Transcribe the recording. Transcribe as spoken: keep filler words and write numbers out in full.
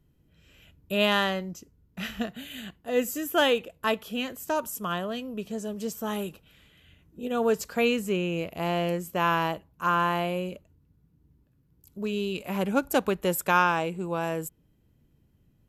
And it's just like, I can't stop smiling because I'm just like, you know, what's crazy is that I, we had hooked up with this guy who was